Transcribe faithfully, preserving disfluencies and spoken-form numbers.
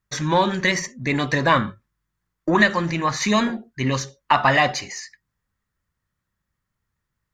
Los Montes de Notre Dame, una continuación de los Apalaches.